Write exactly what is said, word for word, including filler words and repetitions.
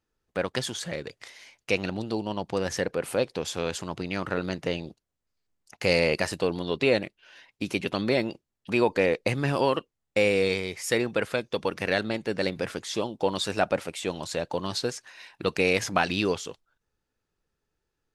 Pero ¿qué sucede? Que en el mundo uno no puede ser perfecto. Eso es una opinión realmente en- que casi todo el mundo tiene. Y que yo también digo que es mejor eh, ser imperfecto porque realmente de la imperfección conoces la perfección. O sea, conoces lo que es valioso.